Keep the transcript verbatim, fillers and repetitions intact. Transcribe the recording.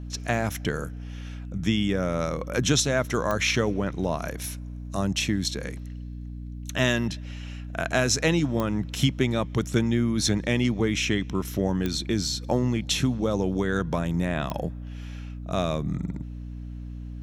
after the uh, just after our show went live on Tuesday. And as anyone keeping up with the news in any way, shape, or form is is only too well aware by now, um,